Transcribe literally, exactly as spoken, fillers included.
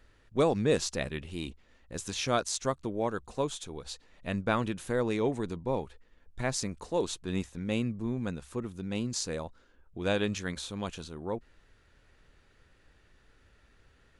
"Well missed," added he, as the shot struck the water close to us and bounded fairly over the boat, passing close beneath the main boom and the foot of the mainsail, without injuring so much as a rope.